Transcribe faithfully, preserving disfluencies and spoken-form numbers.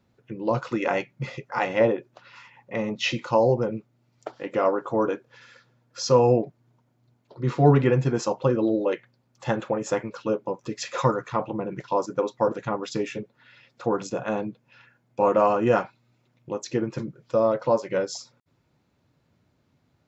and luckily I I had it, and she called and it got recorded. So before we get into this, I'll play the little like ten to twenty second clip of Dixie Carter complimenting the closet. That was part of the conversation towards the end. But uh, yeah, let's get into the closet, guys.